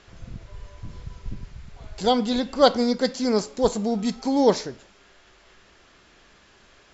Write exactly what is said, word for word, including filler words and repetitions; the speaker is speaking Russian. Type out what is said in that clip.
там деликатный никотина способы убить лошадь